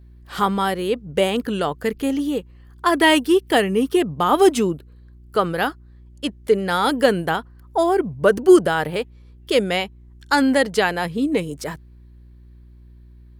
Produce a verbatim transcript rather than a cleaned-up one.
हमारे bank locker के लिए अदायगी करने के बावजूद कमरा इतना गंदा और बदबूदार है कि मैं अंदर जाना ही नहीं चाहता।